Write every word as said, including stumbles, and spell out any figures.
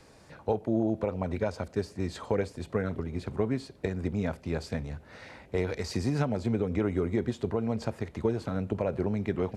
όπου πραγματικά σε αυτές τις χώρες της πρώην Ανατολικής Ευρώπης ενδυμεί αυτή η ασθένεια. Ε, συζήτησα μαζί με τον κύριο Γεωργίου επίσης το πρόβλημα της ανθεκτικότητας, αν το παρατηρούμε και το έχουμε